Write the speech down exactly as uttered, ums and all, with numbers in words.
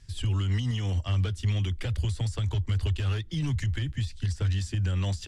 Sur le Mignon, un bâtiment de quatre cent cinquante mètres carrés inoccupé puisqu'il s'agissait d'un ancien